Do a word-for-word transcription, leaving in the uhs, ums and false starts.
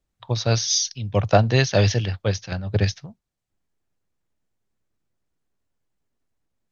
Cosas importantes a veces les cuesta, ¿no crees tú?